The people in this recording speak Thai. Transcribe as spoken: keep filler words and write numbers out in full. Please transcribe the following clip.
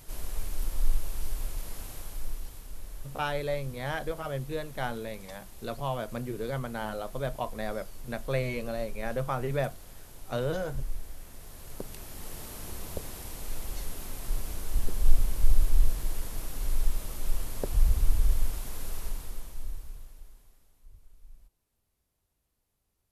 ไปอะไรอย่างเงี้ยด้วยความเป็นเพื่อนกันอะไรอย่างเงี้ยแล้วพอแบบมันอยู่ด้วยกันมานานเราก็แบบออกแนวแบบนักเลงอะไรอย่างเงี้ยด้วยความที่แบบ เออ